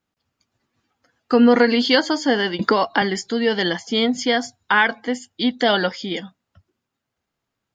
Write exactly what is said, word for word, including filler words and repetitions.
Como religioso se dedicó al estudio de las ciencias, artes y teología.